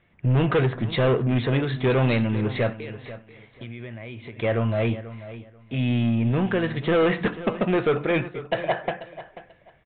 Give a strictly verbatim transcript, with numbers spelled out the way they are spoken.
Nunca lo he escuchado. Mis amigos estudiaron en la universidad y viven ahí, se quedaron ahí. Y nunca lo he escuchado esto, me sorprende.